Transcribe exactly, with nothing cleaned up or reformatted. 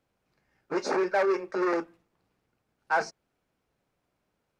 which will now include as